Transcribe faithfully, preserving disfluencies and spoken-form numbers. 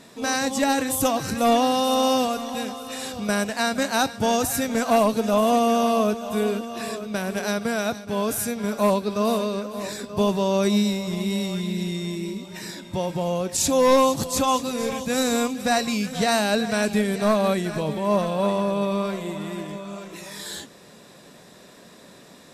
مجر ساخلاد من ام عباسم آغلاد من ام عباسم آغلاد بابایی بابا çok çağırdım veli gelmedin ay babay